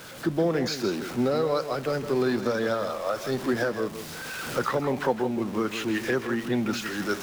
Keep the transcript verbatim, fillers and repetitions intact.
Good morning, Steve. No, I, I don't believe they are. I think we have a, a common problem with virtually every industry that